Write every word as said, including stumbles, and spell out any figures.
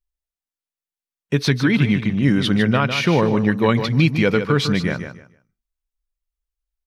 It's a greeting you can use when you're not sure when you're going to meet the other person again.